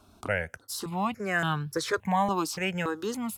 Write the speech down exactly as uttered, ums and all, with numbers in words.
проект. Сегодня за счет малого и среднего бизнеса